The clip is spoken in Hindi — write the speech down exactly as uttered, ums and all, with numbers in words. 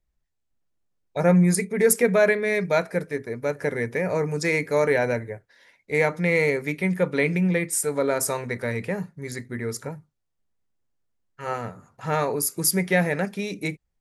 और हम म्यूजिक वीडियोस के बारे में बात करते थे बात कर रहे थे, और मुझे एक और याद आ गया। ये आपने वीकेंड का ब्लाइंडिंग लाइट्स वाला सॉन्ग देखा है क्या, म्यूजिक वीडियोस का? हाँ हाँ, उस उसमें क्या है ना कि एक